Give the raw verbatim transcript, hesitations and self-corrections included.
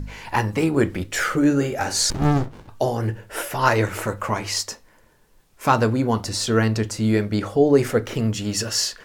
and they would be truly as on fire for Christ. Father, we want to surrender to you and be holy for King Jesus.